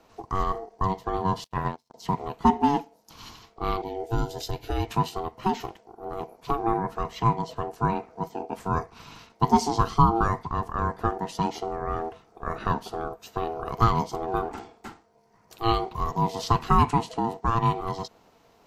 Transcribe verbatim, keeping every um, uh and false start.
uh, monitoring lifestyle, certainly can be. And it involves a psychiatrist and a patient. I can't remember if I've shared this one through with you before, but this is a highlight of our conversation around our health, and I'll explain what that is in a moment. And uh, there's a psychiatrist who's brought in as a